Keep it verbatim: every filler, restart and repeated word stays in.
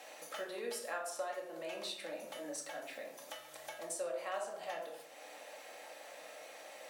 produced outside of the mainstream in this country. And so it hasn't had to